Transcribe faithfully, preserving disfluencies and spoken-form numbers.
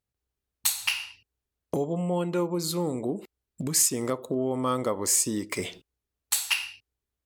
Obummonde obuzungu businga kuwooma nga busiike.